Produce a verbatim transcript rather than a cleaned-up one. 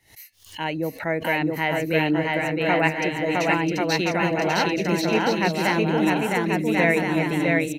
Uh, your program uh, your has program been, has been proactively trying to cheer people up because people have found this very, very